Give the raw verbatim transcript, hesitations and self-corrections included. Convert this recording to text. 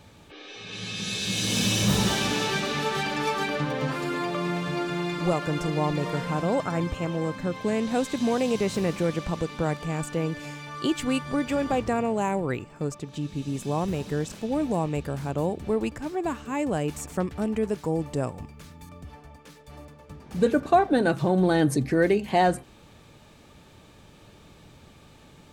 Welcome to Lawmaker Huddle. I'm Pamela Kirkland, host of Morning Edition at Georgia Public Broadcasting. Each week, we're joined by Donna Lowry, host of G P B's Lawmakers, for Lawmaker Huddle, where we cover the highlights from under the Gold Dome. The Department of Homeland Security has